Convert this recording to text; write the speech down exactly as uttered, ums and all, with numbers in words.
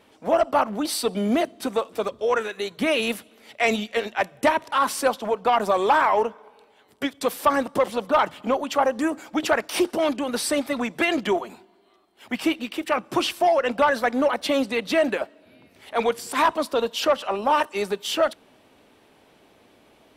What about we submit to the, to the order that they gave and, and adapt ourselves to what God has allowed to find the purpose of God? You know what we try to do? We try to keep on doing the same thing we've been doing. We keep, you keep trying to push forward, and God is like, no, I changed the agenda. And what happens to the church a lot is the church